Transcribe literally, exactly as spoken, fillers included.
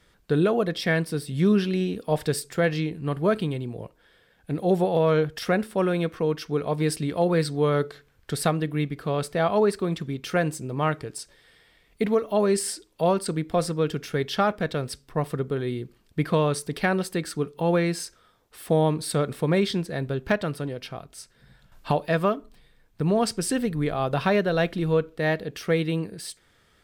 the lower the chances usually of the strategy not working anymore. An overall trend following approach will obviously always work to some degree because there are always going to be trends in the markets. It will always also be possible to trade chart patterns profitably because the candlesticks will always form certain formations and build patterns on your charts. However, the more specific we are, the higher the likelihood that a trading st-